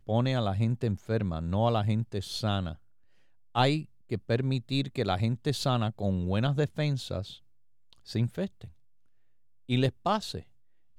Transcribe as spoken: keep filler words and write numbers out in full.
pone a la gente enferma, no a la gente sana. Hay que permitir que la gente sana con buenas defensas se infecten y les pase.